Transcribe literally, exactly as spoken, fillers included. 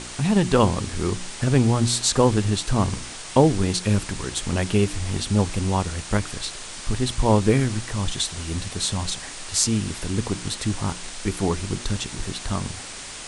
I had a dog who, having once scalded his tongue, always afterwards when I gave him his milk and water at breakfast, put his paw very cautiously into the saucer to see if the liquid was too hot before he would touch it with his tongue.